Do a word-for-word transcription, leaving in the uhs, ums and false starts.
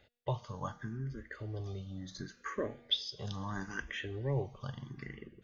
Bottle weapons are commonly used as props in live-action role-playing games.